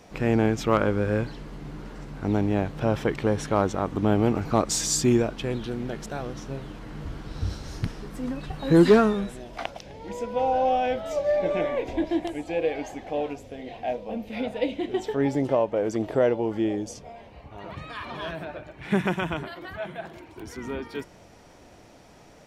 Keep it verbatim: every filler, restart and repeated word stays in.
Kano's right over here. And then yeah, perfect clear skies at the moment. I can't see that change in the next hour, so here we go. We survived! We did it. It was the coldest thing ever. I'm freezing. It was freezing cold, but it was incredible views. This is uh, just